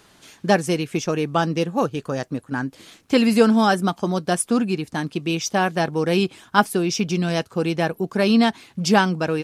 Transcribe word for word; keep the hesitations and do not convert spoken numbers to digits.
در زیر فشار بندرها حکایت میکنند. تلویزیون ها از مقامات دستور گرفتند که بیشتر درباره افزایش جنایتکاری در اوکراین، جنگ برای